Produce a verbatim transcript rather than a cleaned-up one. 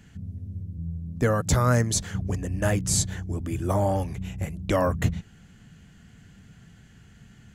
There are times when the nights will be long and dark,